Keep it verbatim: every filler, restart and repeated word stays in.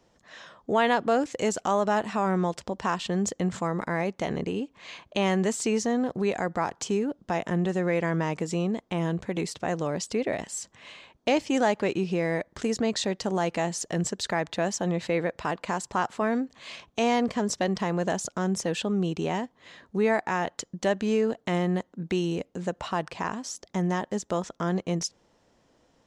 Why Not Both is all about how our multiple passions inform our identity, and this season we are brought to you by Under the Radar magazine and produced by Laura Studeris. If you like what you hear, please make sure to like us and subscribe to us on your favorite podcast platform, and come spend time with us on social media. We are at W N B The Podcast, and that is both on Instagram